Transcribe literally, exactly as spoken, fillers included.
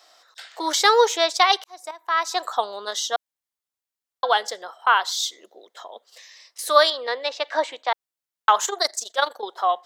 古生物学家一开始在发现恐龙的时候，完整的化石骨头，所以呢，那些科学家少数的几根骨头